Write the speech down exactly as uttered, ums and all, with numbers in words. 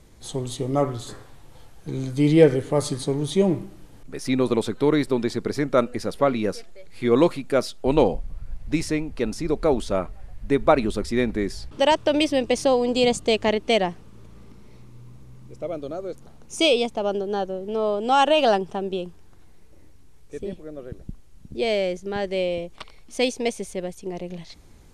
solucionables, diría de fácil solución. Vecinos de los sectores donde se presentan esas falias, geológicas o no, dicen que han sido causa de varios accidentes. De rato mismo empezó a hundir esta carretera. ¿Está abandonado esto? Sí, ya está abandonado. No, no arreglan también. ¿Qué sí. tiempo que no arreglan? Ya es más de seis meses se va sin arreglar.